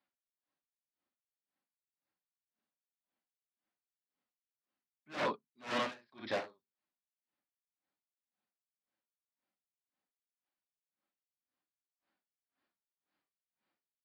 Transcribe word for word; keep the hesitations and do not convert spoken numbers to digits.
No, no lo he escuchado.